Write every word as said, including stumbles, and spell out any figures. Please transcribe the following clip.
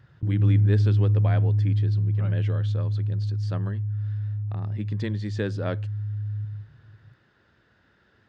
We believe this is what the Bible teaches, and we can right. measure ourselves against its summary. Uh, he continues, he says, uh,